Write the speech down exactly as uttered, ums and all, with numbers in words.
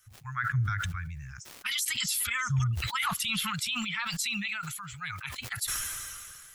Or might come back to bite me in the ass. I just think it's fair to put playoff teams from a team we haven't seen make it out of the first round. I think that's